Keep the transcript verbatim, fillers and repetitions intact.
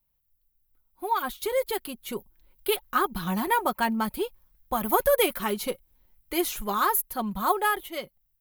હું આશ્ચર્યચકિત છું કે આ ભાડાના મકાનમાંથી પર્વતો દેખાય છે. તે શ્વાસ થંભાવનાર છે!